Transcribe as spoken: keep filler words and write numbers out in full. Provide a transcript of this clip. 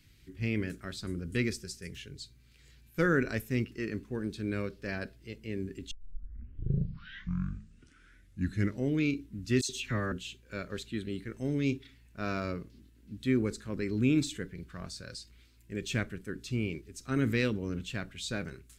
payment are some of the biggest distinctions. Third, I think it's important to note that in, in you can only discharge, uh, or excuse me, you can only uh, do what's called a lien stripping process in a Chapter thirteen. It's unavailable in a Chapter seven.